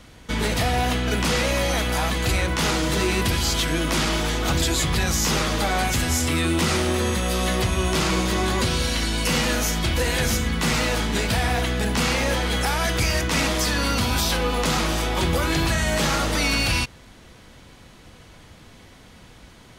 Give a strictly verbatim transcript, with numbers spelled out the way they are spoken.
I'm just as surprised as you. Is this really happening? I can't be too sure, but one day I'll be.